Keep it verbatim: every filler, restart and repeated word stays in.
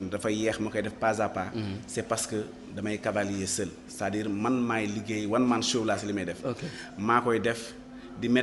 dafay yeex ma koy def pas à pas. c'est parce que damay cavalier seul c'est-à-dire man maay liggéey one man show laa si li may def. maa koy def di